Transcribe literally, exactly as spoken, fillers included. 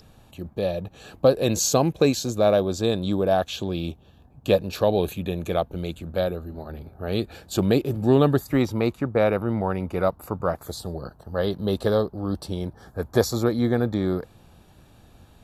your bed. But in some places that I was in, you would actually get in trouble if you didn't get up and make your bed every morning, right? So make, rule number three is make your bed every morning, get up for breakfast and work, right? Make it a routine that this is what you're going to do